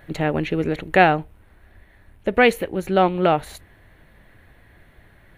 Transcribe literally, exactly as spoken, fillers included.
her when she was a little girl. The bracelet was long lost.